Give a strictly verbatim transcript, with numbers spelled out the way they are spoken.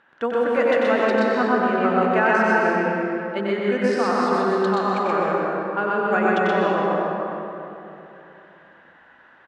Don't forget to write to the company about the gas meter, and your good socks are in the top drawer. I will write tomorrow.